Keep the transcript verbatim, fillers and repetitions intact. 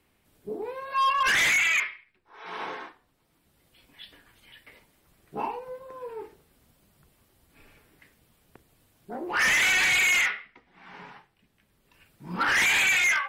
Что на зеркале?